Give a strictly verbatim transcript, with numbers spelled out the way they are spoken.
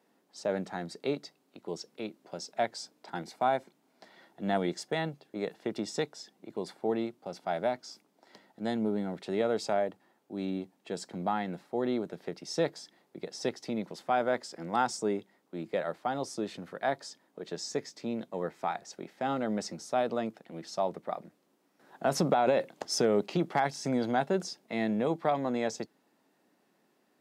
seven times eight equals eight plus x times five. And now we expand, we get fifty-six equals forty plus five x. And then moving over to the other side, we just combine the forty with the fifty-six, we get sixteen equals five x, and lastly, we get our final solution for x, which is sixteen over five. So we found our missing side length, and we've solved the problem. That's about it. So keep practicing these methods, and no problem on the S A T.